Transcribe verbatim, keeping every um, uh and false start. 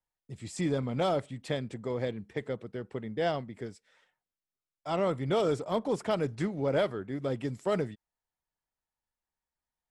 if you see them enough, you tend to go ahead and pick up what they're putting down because I don't know if you know this, uncles kind of do whatever, dude, like in front of you.